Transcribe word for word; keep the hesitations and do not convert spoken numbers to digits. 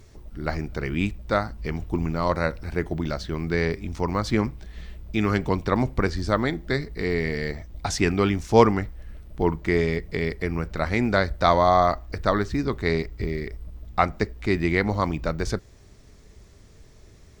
las entrevistas, hemos culminado la recopilación de información y nos encontramos precisamente eh, haciendo el informe porque eh, en nuestra agenda estaba establecido que eh, antes que lleguemos a mitad de septiembre